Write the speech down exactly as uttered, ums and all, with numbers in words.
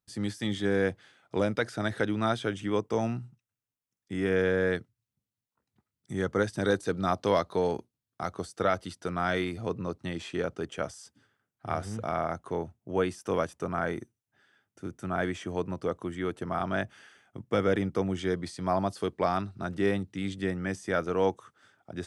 si myslím, že len tak sa nechať unášať životom je, je presne recept na to, ako, ako strátiť to najhodnotnejšie, a to je čas. A, mm-hmm. a ako wastovať to naj, tú, tú najvyššiu hodnotu, ako v živote máme. Verím tomu, že by si mal mať svoj plán na deň, týždeň, mesiac, rok, a kde